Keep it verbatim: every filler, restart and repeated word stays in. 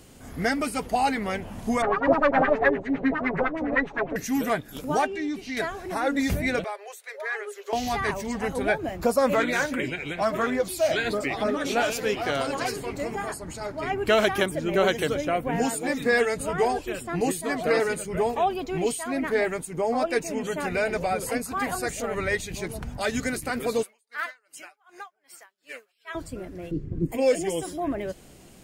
Members of Parliament who have children. What do you feel? How do you feel about Muslim parents who don't want their children to learn? Because I'm very angry. I'm very upset. Let us speak. Let us speak. Go ahead, Kim. Go ahead, Kim. Muslim parents who don't. Muslim parents who don't. Muslim parents who don't want their children to learn about sensitive sexual relationships. Are you going to stand for those? I'm not going to stand. You shouting at me. The floor is yours.